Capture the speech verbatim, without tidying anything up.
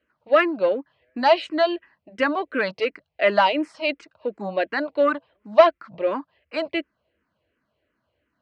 وۄنۍ گوٚو، national democratic alliance ہٕچ حکوٗمتن کوٚر وق برٛونٛہہ اِنتخابات۔